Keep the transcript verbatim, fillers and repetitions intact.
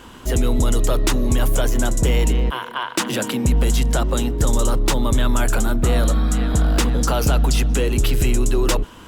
Cê é meu mano, eu tatuo minha frase na pele. Já que me pede tapa, então ela toma minha marca na dela. Um casaco de pele que veio da Europa.